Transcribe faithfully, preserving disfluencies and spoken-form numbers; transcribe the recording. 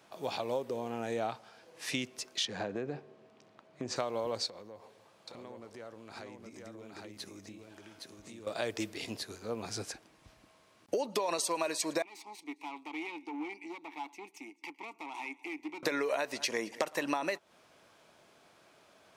waxa loo doonanayaa fiit shahaadada insa loola socdo annaguna diyaar u nahay diiwaangelintoodii iyo I D bixintooda mahadsan u doona Soomaali Suudanis Hospital daryeel daweyn iyo dhakhaatiirtii khibrad lahayd ee dibadda loo aadi jiray bartilmaameed